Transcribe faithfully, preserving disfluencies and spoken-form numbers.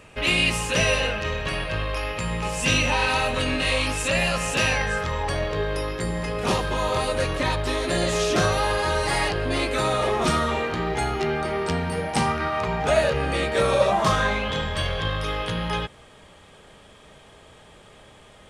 He said, see how the mainsail sets. Call for the captain ashore. Let me go home. Let me go home.